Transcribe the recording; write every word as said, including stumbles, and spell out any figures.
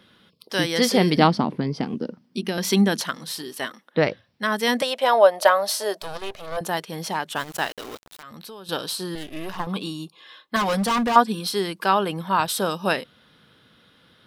对，也是之前比较少分享的一个新的尝试这样。对，那今天第一篇文章是独立评论在天下专载的文章，作者是于红怡。那文章标题是高龄化社会